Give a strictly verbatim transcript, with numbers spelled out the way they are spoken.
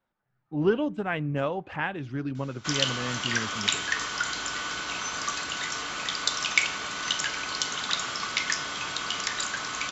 little did I know, Pat is really one of the preeminent engineers in the business.